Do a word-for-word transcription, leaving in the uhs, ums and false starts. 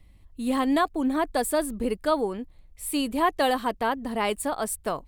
ह्यांना पुन्हा तसंच भिरकवून सीध्या तळहातात धरायचं असतं.